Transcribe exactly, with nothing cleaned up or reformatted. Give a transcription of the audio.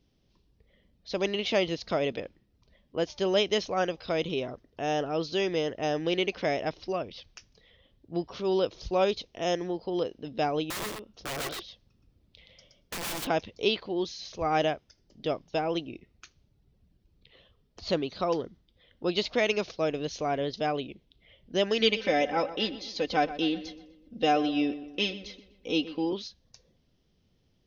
So we need to change this code a bit. Let's delete this line of code here, and I'll zoom in, and we need to create a float. We'll call it float, and we'll call it the value float. And we'll type equals slider dot value semicolon. We're just creating a float of the slider's value. Then we need to create our int. So type int value int equals